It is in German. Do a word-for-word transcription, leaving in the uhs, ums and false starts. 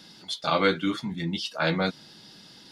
Und dabei dürfen wir nicht einmal